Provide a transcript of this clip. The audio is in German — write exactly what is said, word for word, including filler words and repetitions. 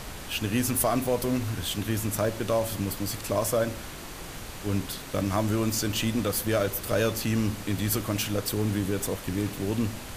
Das ist eine Riesenverantwortung, das ist ein Riesenzeitbedarf, das muss man sich klar sein. Und dann haben wir uns entschieden, dass wir als Dreierteam in dieser Konstellation, wie wir jetzt auch gewählt wurden,